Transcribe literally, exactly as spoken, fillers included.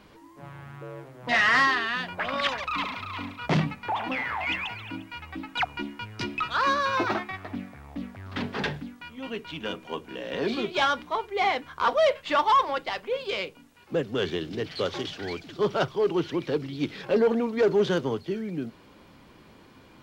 Y aurait-il un problème? Il y a un problème. Ah oui, je rends mon tablier. Mademoiselle n'aide pas assez son temps à rendre son tablier. Alors nous lui avons inventé une...